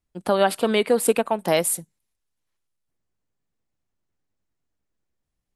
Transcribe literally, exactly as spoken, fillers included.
Então eu acho que é meio que eu sei o que acontece.